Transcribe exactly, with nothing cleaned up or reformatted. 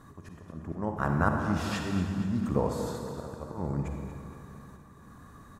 millenovecentottantuno a Nagy Szentmiklós, la pronuncia